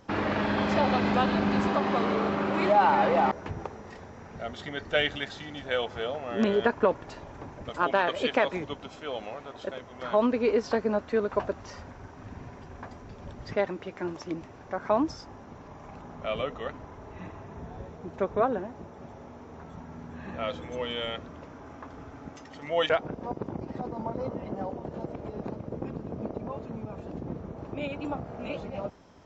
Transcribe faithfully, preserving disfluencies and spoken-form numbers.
Ja, ja. Ja, misschien met tegenlicht zie je niet heel veel, maar... Nee, dat klopt. Dat ah, komt daar, op zich ik wel heb goed op de film, hoor. Dat is geen probleem. Het handige is dat je natuurlijk op het schermpje kan zien. Dag Hans. Ja, leuk hoor. Toch wel, hè? Ja, dat is een mooie... Dat is een mooie... Ja. Ik ga dan maar even in helpen. Ik ga die motor niet afzetten. Nee, die mag... Nee, nee.